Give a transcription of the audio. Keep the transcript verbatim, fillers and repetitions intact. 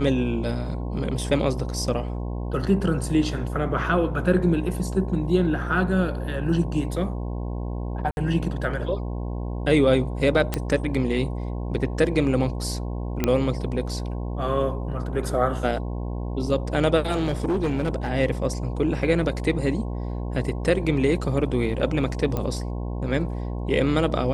اعمل م- مش فاهم قصدك الصراحة. انت قلت لي ترانسليشن، فانا بحاول بترجم الاف ستيتمنت دي لحاجه لوجيك جيت، صح؟ حاجه لوجيك جيت بتعملها. ايوه ايوه، هي بقى بتترجم لايه؟ بتترجم لمانكس، اللي هو المالتيبلكسر. اه مالتيبلكسر، عارف. بالظبط. انا بقى المفروض ان انا ابقى عارف اصلا كل حاجه انا بكتبها دي هتترجم لايه كهاردوير قبل ما اكتبها اصلا. تمام. يا اما انا ابقى